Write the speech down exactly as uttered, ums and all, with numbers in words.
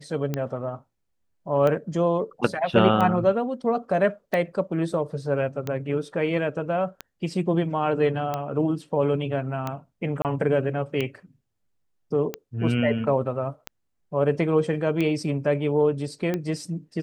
से बन जाता था। और जो सैफ अच्छा। अली खान होता था वो थोड़ा करप्ट टाइप का पुलिस ऑफिसर रहता था, कि उसका ये रहता था किसी को भी मार देना, रूल्स फॉलो नहीं करना, इनकाउंटर कर देना फेक। तो उस टाइप का हम्म। होता था। और ऋतिक रोशन का भी यही सीन था कि वो जिसके जिस जिस